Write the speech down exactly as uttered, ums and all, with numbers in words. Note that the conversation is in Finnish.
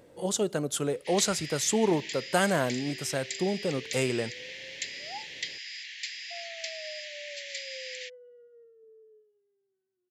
osoittanut sulle osa sitä surutta tänään, mitä sä et tuntenut eilen.